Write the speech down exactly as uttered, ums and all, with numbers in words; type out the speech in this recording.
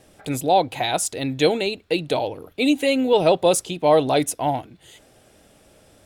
Captain's Logcast and donate a dollar. Anything will help us keep our lights on.